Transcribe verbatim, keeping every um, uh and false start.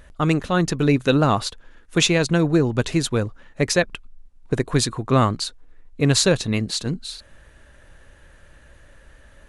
I'm inclined to believe the last, for she has no will but his will, except, with a quizzical glance, in a certain instance.